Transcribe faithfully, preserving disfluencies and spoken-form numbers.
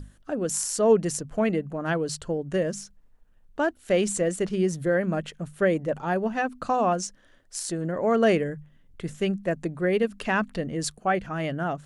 I was so disappointed when I was told this, but Fay says that he is very much afraid that I will have cause, sooner or later, to think that the grade of captain is quite high enough.